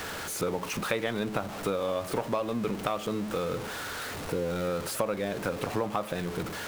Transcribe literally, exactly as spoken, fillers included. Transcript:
بس ما كنتش متخيل يعني ان انت هتروح بقى لندن بتاع عشان تتفرج يعني تروح لهم حفله يعني وكده.